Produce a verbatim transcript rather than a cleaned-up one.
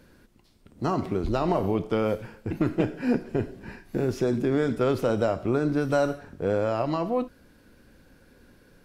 N-am plâns, n-am avut uh, sentimentul ăsta de a plânge, dar uh, am avut